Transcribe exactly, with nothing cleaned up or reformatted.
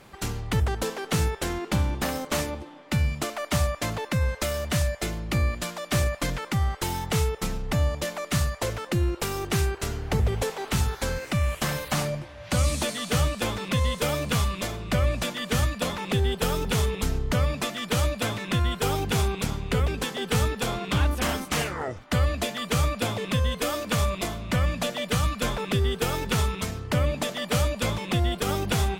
dum dum,